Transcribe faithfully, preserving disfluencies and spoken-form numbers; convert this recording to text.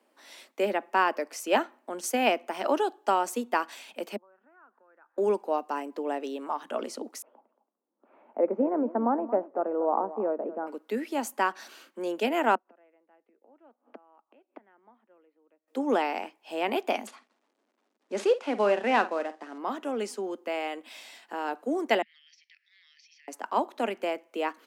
tehdä päätöksiä, on se, että he odottaa sitä, että he voivat reagoida ulkoapäin tuleviin mahdollisuuksiin. Eli siinä, missä manifestori luo asioita ikään kuin tyhjästä, niin generaattoreiden täytyy odottaa, että nämä mahdollisuudet tulee heidän eteensä. Ja sitten he voivat reagoida tähän mahdollisuuteen, äh, kuuntelemaan sitä omaa sisäistä auktoriteettia